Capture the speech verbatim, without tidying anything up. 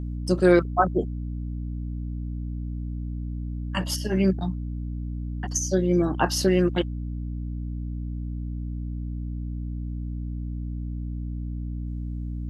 Donc heu, moi j'ai absolument, absolument, absolument.